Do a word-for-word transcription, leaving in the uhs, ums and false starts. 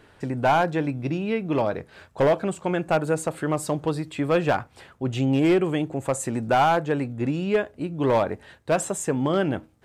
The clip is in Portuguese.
Facilidade, alegria e glória. Coloca nos comentários essa afirmação positiva já. O dinheiro vem com facilidade, alegria e glória. Então essa semana